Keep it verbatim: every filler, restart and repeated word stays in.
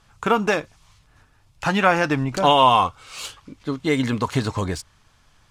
그런데 단일화해야 됩니까? 어, 좀 얘기를 좀 더 계속하겠습니다.